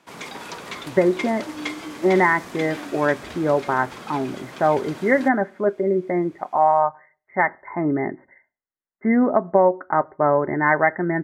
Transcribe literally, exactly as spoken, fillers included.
vacant, inactive, or a P O box only. So if you're going to flip anything to all check payments, do a bulk upload, and I recommend